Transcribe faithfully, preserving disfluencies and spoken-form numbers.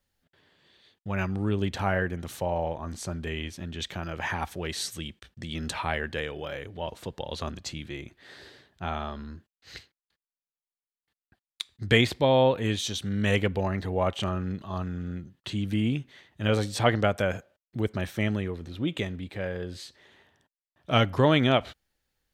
when I'm really tired in the fall on Sundays and just kind of halfway sleep the entire day away while football is on the T V. Um, baseball is just mega boring to watch on, on T V. And I was like talking about that with my family over this weekend because uh, growing up,